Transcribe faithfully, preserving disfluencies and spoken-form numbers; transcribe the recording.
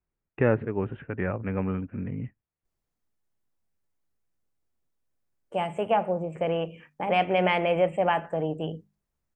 कैसे कोशिश करी आपने कंप्लेन करने की? कैसे क्या कोशिश करी? मैंने अपने मैनेजर से बात करी थी।